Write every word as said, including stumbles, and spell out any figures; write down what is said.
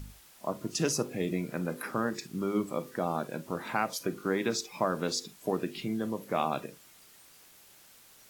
are participating in the current move of God and perhaps the greatest harvest for the kingdom of God